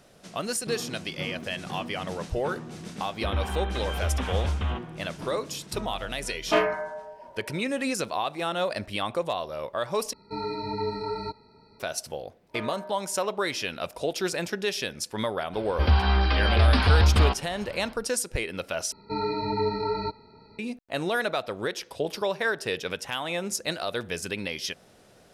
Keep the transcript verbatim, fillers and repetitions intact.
On this edition of the A F N Aviano Report, Aviano Folklore Festival, An Approach to Modernization. The communities of Aviano and Piancavallo are hosting Festival, a month-long celebration of cultures and traditions from around the world. Airmen are encouraged to attend and participate in the festival and learn about the rich cultural heritage of Italians and other visiting nations.